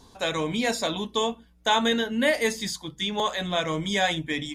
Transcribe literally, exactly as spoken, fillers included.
La romia saluto tamen ne estis kutimo en la Romia Imperio.